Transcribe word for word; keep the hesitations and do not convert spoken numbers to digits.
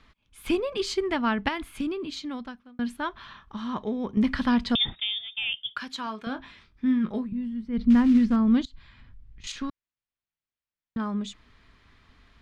Senin işin de var. Ben senin işine odaklanırsam, aa o ne kadar çalıştı, kaç aldı? Hmm, o yüz üzerinden yüz almış. Şu almış.